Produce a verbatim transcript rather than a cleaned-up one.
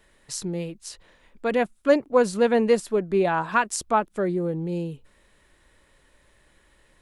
mates. But if Flint was living, this would be a hot spot for you and me.